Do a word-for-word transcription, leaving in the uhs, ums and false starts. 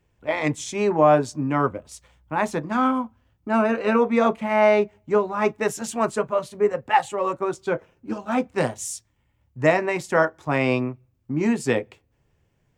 And she was nervous. And I said, no, no, it, it'll be okay. You'll like this. This one's supposed to be the best roller coaster. You'll like this. Then they start playing music